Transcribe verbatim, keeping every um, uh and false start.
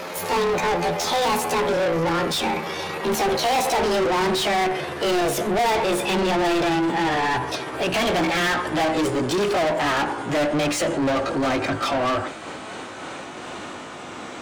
thing called the K S W launcher. And so the K S W launcher is what is emulating uh, a kind of an app that is the default app that makes it look like a car.